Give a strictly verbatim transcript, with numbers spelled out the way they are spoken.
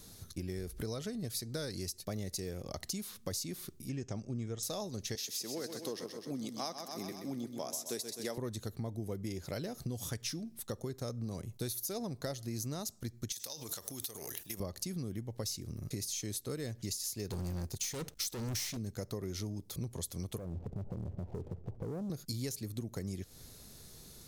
или в приложениях всегда есть понятие актив, пассив или там универсал, но чаще всего, всего это, это тоже униакт или унипас. То есть я вроде как могу в обеих ролях, но хочу в какой-то одной. То есть в целом каждый из нас предпочитал бы какую-то роль, либо активную, либо пассивную. Есть еще история, есть исследование на этот счет, что мужчины, которые живут, ну просто в натуральных отношениях, находятся в постоянных, и если вдруг они